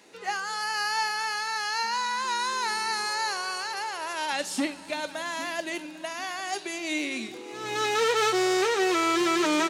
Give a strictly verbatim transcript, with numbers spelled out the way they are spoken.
يا جمال النبي